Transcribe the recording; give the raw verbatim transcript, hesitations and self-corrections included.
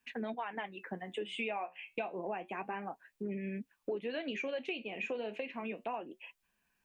成的话，那你可能就需要要额外加班了。嗯，我觉得你说的这一点说的非常有道理。